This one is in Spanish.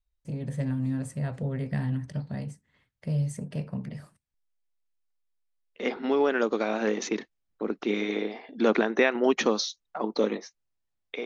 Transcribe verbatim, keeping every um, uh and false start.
inscribirse en la universidad pública de nuestro país, que sí que es complejo. Es muy bueno lo que acabas de decir, porque lo plantean muchos autores.